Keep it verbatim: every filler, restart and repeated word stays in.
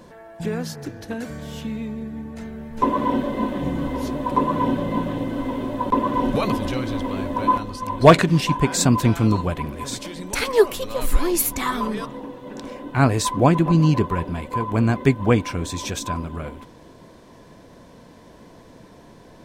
Just to touch you. Wonderful choices by Brett Anderson. Why couldn't she pick something from the wedding list? Daniel, keep your voice down. Alice, why do we need a bread maker when that big Waitrose is just down the road?